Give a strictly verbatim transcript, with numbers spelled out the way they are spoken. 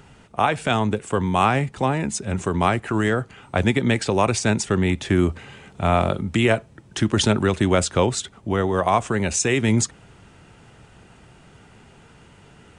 I found that for my clients and for my career, I think it makes a lot of sense for me to uh, be at two percent Realty West Coast, where we're offering a savings